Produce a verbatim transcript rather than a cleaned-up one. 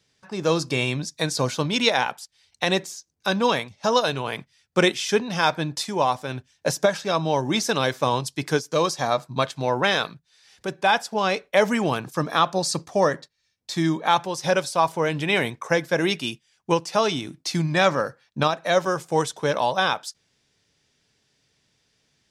those games and social media apps. And it's annoying, hella annoying, but it shouldn't happen too often, especially on more recent iPhones because those have much more RAM. But that's why everyone from Apple support to Apple's head of software engineering, Craig Federighi, will tell you to never, not ever force quit all apps.